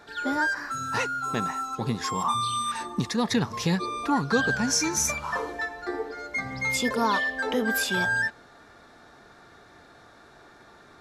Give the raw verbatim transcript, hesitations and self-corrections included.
嗯，哎，妹妹，我跟你说，你知道这两天都让哥哥担心死了。七哥，对不起。